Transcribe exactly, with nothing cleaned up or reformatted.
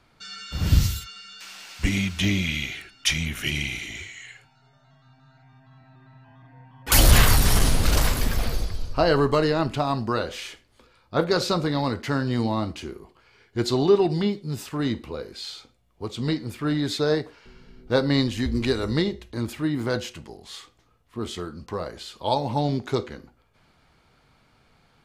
B D T V. Hi everybody, I'm Tom Bresch. I've got something I want to turn you on to. It's a little meat and three place. What's a meat and three, you say? That means you can get a meat and three vegetables for a certain price. All home cooking.